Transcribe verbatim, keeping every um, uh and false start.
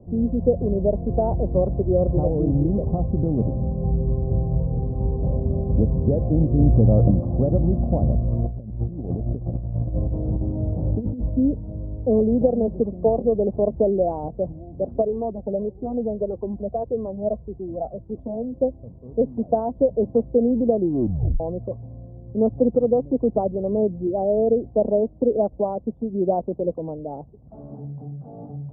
fisiche, università e forze di ordine. Powering new possibilities. With jet engines that are incredibly quiet and fuel efficient. U D C è un leader nel supporto delle forze alleate per fare in modo che le missioni vengano completate in maniera sicura, efficiente, efficace e sostenibile a livello economico. I nostri prodotti equipaggiano mezzi aerei, terrestri e acquatici guidati e telecomandati.